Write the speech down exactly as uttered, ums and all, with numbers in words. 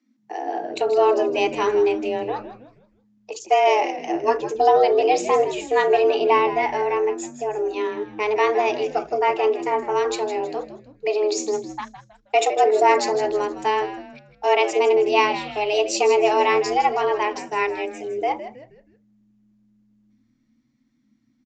Eee, çok zordur diye tahmin ediyorum. İşte, eee, vakit bulamayabilirsem hiç üstünden ileride öğrenmek istiyorum ya. Yani ben de ilkokuldayken gitar falan çalıyordum birinci sınıfta ve çok da güzel çalıyordum hatta öğretmenim diğer böyle yetişemediği öğrencilere bana ders verdirtirdi.